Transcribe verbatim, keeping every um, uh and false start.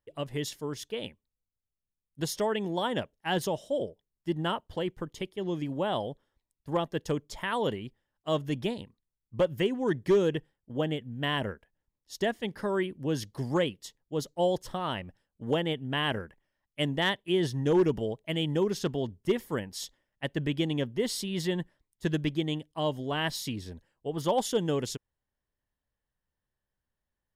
of his first game. The starting lineup as a whole did not play particularly well throughout the totality of the game, but they were good when it mattered. Stephen Curry was great, was all-time when it mattered, and that is notable and a noticeable difference at the beginning of this season to the beginning of last season. What was also noticeable